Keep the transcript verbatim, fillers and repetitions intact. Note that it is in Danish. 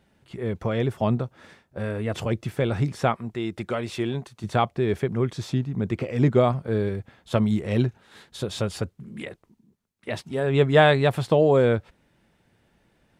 øh, på alle fronter. Øh, jeg tror ikke, de falder helt sammen. Det, det gør de sjældent. De tabte fem nul til City, men det kan alle gøre, øh, som i alle. Så, så, så ja, jeg, jeg, jeg, jeg forstår... Øh,